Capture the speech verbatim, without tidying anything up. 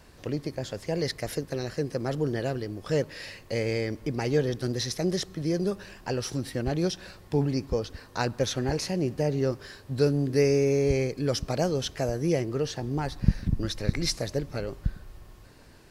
Políticas sociales que afectan a la gente más vulnerable, mujer eh, y mayores, donde se están despidiendo a los funcionarios públicos, al personal sanitario, donde los parados cada día engrosan más nuestras listas del paro.